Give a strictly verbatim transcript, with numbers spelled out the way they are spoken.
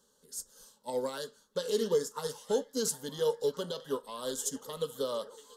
all right? But anyways, I hope this video opened up your eyes to kind of the